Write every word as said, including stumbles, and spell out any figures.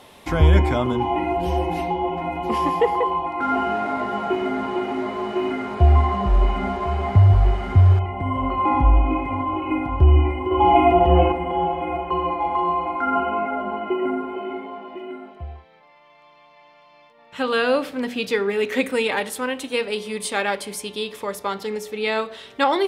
Train a coming. Hello from the future. Really quickly, I just wanted to give a huge shout out to SeatGeek for sponsoring this video. Not only